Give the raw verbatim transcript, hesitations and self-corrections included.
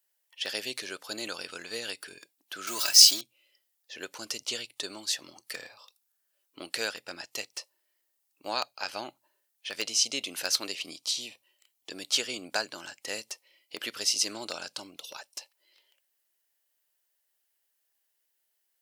J'ai rêvé que je prenais le revolver et que, toujours assis, je le pointais directement sur mon cœur. Mon cœur et pas ma tête. Moi, avant, j'avais décidé d'une façon définitive de me tirer une balle dans la tête, et plus précisément dans la tempe droite.